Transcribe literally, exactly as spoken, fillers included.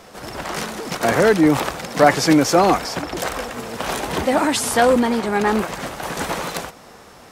I heard you practicing the songs. There are so many to remember.